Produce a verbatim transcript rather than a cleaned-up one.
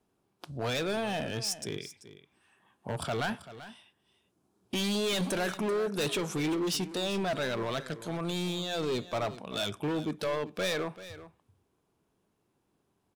pueda, este, ojalá, y entré al club. De hecho fui y lo visité y me regaló la calcomanía de para el club y todo, pero